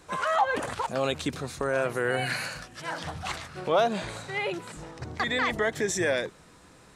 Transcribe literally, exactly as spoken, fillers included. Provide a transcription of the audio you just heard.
I want to keep her forever. What? Thanks. You didn't eat breakfast yet.